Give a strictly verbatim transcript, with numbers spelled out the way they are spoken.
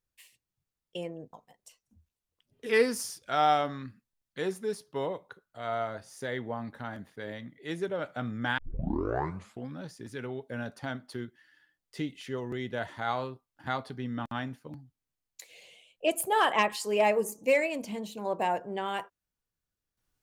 in the moment. Is um is this book uh Say One Kind Thing? Is it a, a mindfulness? Is it a, an attempt to teach your reader how how to be mindful? It's not actually. I was very intentional about not